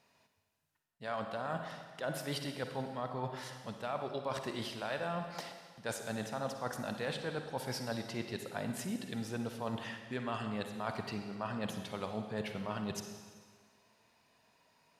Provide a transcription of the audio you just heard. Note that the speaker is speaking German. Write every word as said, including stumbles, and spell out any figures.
Ja, und da, ganz wichtiger Punkt, Marco, und da beobachte ich leider, dass an den Zahnarztpraxen an der Stelle Professionalität jetzt einzieht, im Sinne von, wir machen jetzt Marketing, wir machen jetzt eine tolle Homepage, wir machen jetzt